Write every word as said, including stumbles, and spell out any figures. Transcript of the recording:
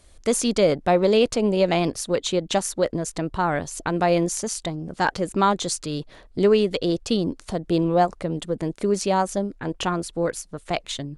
This he did by relating the events which he had just witnessed in Paris, and by insisting that His Majesty Louis the eighteenth had been welcomed with enthusiasm and transports of affection.